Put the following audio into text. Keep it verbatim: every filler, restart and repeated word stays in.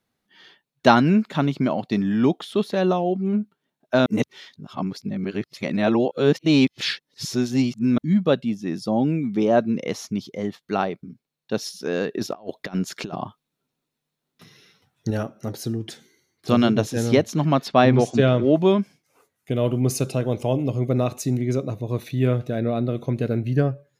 Dann kann ich mir auch den Luxus erlauben, äh, über die Saison werden es nicht elf bleiben. Das äh, ist auch ganz klar. Ja, absolut. Sondern das ist jetzt nochmal zwei Wochen ja, Probe. Genau, du musst ja Tyquan Thornton noch irgendwann nachziehen, wie gesagt, nach Woche vier. Der eine oder andere kommt ja dann wieder.